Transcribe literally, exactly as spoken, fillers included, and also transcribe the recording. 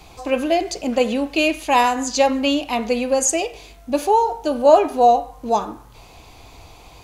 prevalent in the U K, France, Germany and the U S A before the World War One.